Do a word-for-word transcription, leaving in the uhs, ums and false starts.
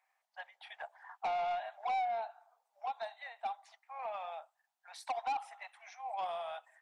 d'habitude. Euh, moi, moi, ma vie est un petit peu... Euh, le standard, c'était toujours... Euh,